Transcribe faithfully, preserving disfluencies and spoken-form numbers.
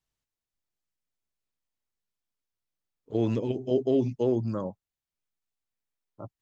Ou, ou, ou, ou, ou não.